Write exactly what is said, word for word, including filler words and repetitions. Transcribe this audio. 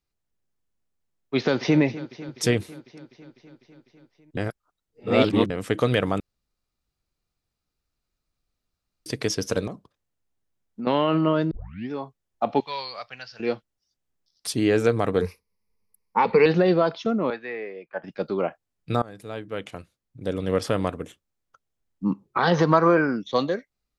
¿Fuiste al cine? Sí, me al ¿Y cine, fui con mi hermano. ¿Sí que se estrenó? no, no he entendido. ¿A poco apenas salió? Sí, es de Marvel. Ah, ¿pero es live action o es de caricatura? No, es live action del universo de Marvel. Mm, Ah, es de Marvel Thunder.